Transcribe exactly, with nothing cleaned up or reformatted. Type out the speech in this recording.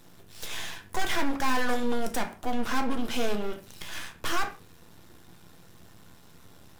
ก็ทำการลงมือจับกุมพระบุญเพ็งพระ